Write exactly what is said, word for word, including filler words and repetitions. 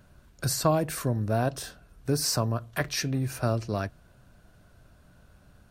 Aside from that, this summer actually felt like